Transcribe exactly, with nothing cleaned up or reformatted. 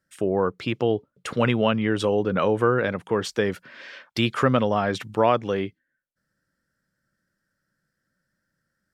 for people twenty-one years old and over. And of course, they've decriminalized broadly